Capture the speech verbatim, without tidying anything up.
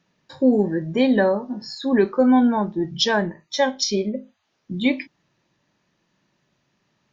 trouve dès lors sous le commandement de John Churchill, duc